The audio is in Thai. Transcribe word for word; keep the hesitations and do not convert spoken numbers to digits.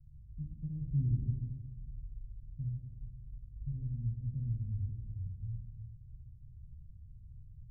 เจ้าหน้าที่ก็จะพยายามให้ตรงเวลาทุกครั้ง